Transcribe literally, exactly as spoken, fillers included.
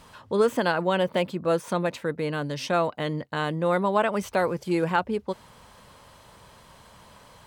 Well, listen, I want to thank you both so much for being on the show. And uh, Norma, why don't we start with you? How people